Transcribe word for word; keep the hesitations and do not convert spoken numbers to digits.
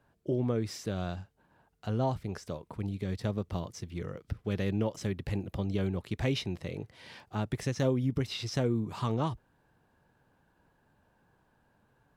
almost uh, a laughingstock when you go to other parts of Europe where they're not so dependent upon the own occupation thing, uh, because they say, oh, you British are so hung up